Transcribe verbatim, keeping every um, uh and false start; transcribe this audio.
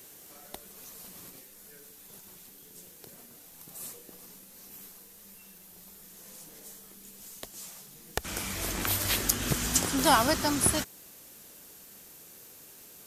Да, в этом